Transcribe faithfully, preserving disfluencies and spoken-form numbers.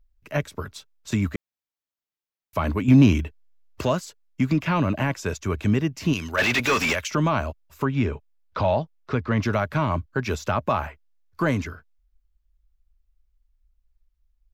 experts so you can find what you need. Plus, you can count on access to a committed team ready to go the extra mile for you. Call, click Grainger dot com, or just stop by. Grainger.